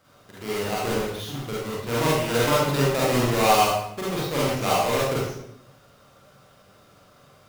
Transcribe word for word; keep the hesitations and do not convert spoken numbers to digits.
perché abbiamo vissuto e continuiamo a vivere, ma diventa questo visualizzato.